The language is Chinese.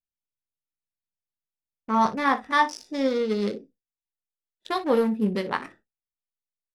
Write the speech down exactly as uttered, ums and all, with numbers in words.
好，那它是生活用品对吧？